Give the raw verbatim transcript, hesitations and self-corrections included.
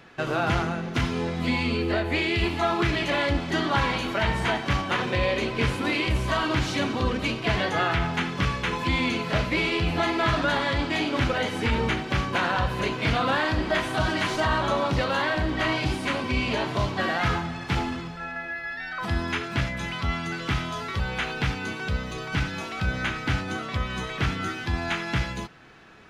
Viva, viva o imigrante lá em França, América e Suíça, Luxemburgo e Canadá. Viva, viva na Alemanha e no Brasil, na África e na Holanda, só deixava onde ele anda e se um dia voltará.